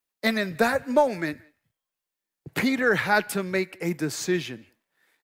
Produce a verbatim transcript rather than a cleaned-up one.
And in that moment, Peter had to make a decision.